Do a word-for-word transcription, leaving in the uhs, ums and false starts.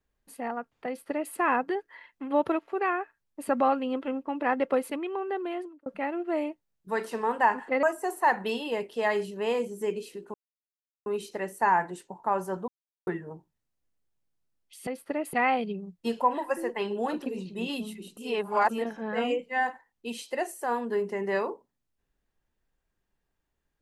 Se ela tá estressada, vou procurar essa bolinha pra me comprar. Depois você me manda mesmo, que eu quero ver. Vou te mandar. Inter- Você sabia que às vezes eles ficam estressados por causa do olho? Isso é estresse sério. E como você tem Não muitos acredito. bichos, e você Aham. esteja estressando, entendeu?